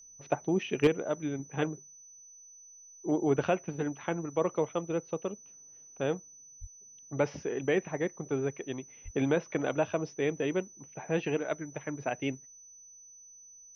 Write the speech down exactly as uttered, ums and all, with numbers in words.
ما فتحتوش غير قبل الامتحان، و- ودخلت في الامتحان بالبركه والحمد لله اتسطرت. تمام. بس بقيه الحاجات كنت بذاكر يعني. الماس كان قبلها خمس ايام تقريبا، ما فتحتهاش غير قبل الامتحان بساعتين.